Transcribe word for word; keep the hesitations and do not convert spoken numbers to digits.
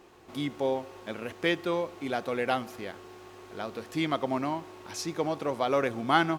equipo, el respeto y la tolerancia, la autoestima, como no, así como otros valores humanos